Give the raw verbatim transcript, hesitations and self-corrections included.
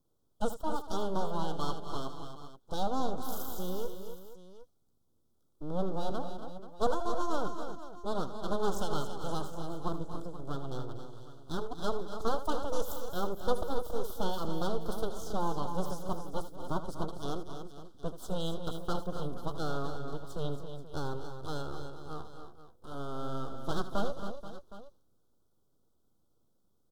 Is there any way that um, they won't see one water? No, no, no, no, no, no, no, I don't want to say that because I feel one because of the woman on it. I'm, I'm perfectly, I'm perfectly say I'm ninety percent sure that this is going to, this book is going to end between the fight between, uh, between, um, uh, uh, uh, Valkyrie